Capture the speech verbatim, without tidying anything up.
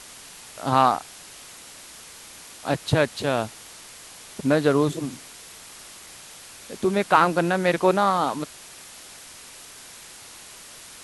हाँ। अच्छा अच्छा। मैं जरूर सुन। तुम एक काम करना मेरे को ना।